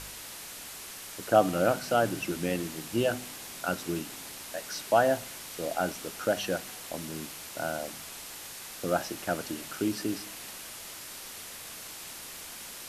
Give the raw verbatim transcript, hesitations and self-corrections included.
the carbon dioxide that's remaining in here as we expire, so as the pressure on the um, thoracic cavity increases.